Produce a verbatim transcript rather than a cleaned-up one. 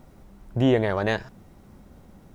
ดียังไงวะเนี่ย